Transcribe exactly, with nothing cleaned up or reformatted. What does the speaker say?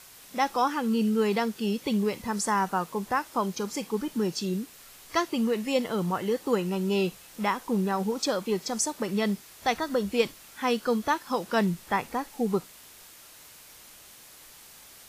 Đã có hàng nghìn người đăng ký tình nguyện tham gia vào công tác phòng chống dịch covid mười chín. Các tình nguyện viên ở mọi lứa tuổi ngành nghề đã cùng nhau hỗ trợ việc chăm sóc bệnh nhân tại các bệnh viện hay công tác hậu cần tại các khu vực.